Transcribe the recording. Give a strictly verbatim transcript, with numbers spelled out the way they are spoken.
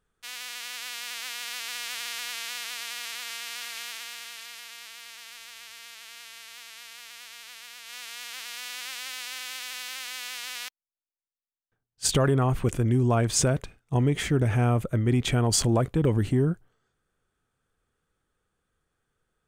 Starting off with a new live set, I'll make sure to have a MIDI channel selected over here.